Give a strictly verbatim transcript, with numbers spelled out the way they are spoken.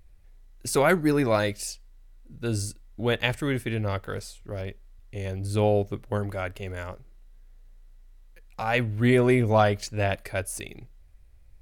So I really liked the when after we defeated Nokris, right, and Zol, the worm god, came out. I really liked that cutscene.